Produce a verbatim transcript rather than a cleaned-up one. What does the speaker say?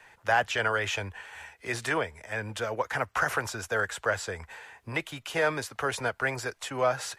that generation is doing and uh, what kind of preferences they're expressing. Nikki Kim is the person that brings it to us.